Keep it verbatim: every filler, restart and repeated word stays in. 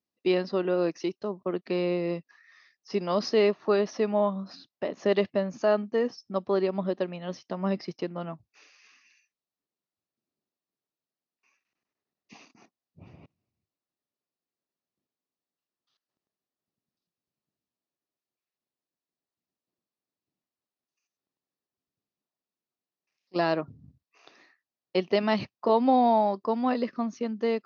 pienso, luego existo, porque si no se fuésemos pe- seres pensantes, no podríamos determinar si estamos existiendo o no. Claro. El tema es cómo, cómo él es consciente,